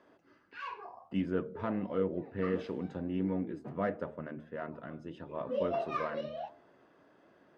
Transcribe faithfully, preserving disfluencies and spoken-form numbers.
Diese paneuropäische Unternehmung ist weit davon entfernt, ein sicherer Erfolg zu sein.